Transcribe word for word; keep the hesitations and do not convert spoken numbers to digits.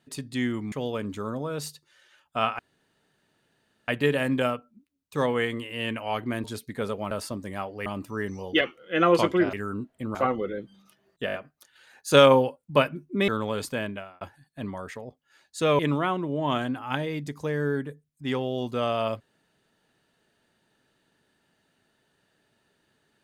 to do social and journalist. Uh, I did end up throwing in augment just because I want to have something out later on three, and we'll yep. And I was completely later in fine with it. Yeah. So, but main journalist and uh, and Marshall. So in round one, I declared the old. Uh,